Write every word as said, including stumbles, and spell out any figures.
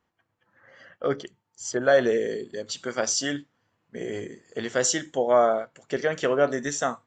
Ok, celle-là, elle est, elle est un petit peu facile, mais elle est facile pour, euh, pour quelqu'un qui regarde des dessins.